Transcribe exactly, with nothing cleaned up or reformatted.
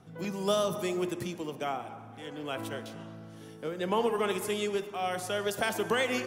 We love being with the people of God here at New Life Church. In a moment, we're going to continue with our service. Pastor Brady